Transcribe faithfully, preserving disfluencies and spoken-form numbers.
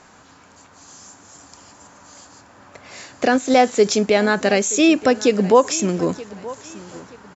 трансляция чемпионата россии по кикбоксингу